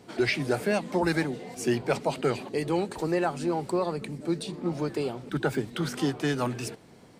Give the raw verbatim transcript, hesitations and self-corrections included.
de chiffre d'affaires pour les vélos. C'est hyper porteur. Et donc, on élargit encore avec une petite nouveauté. Hein. Tout à fait. Tout ce qui était dans le dispositif